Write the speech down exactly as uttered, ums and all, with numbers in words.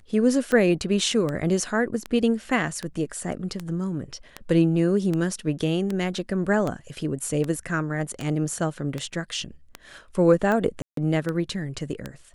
He was afraid, to be sure, and his heart was beating fast with the excitement of the moment, but he knew he must regain the magic umbrella if he would save his comrades and himself from destruction, for without it they would never return to the earth.